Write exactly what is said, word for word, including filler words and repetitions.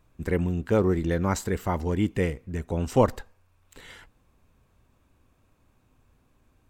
între mâncărurile noastre favorite de confort.